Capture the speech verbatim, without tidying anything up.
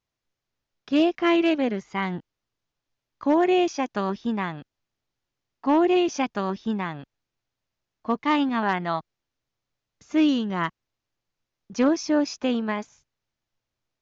警戒レベルさん。高齢者等避難。高齢者等避難。小海川の水位が上昇しています。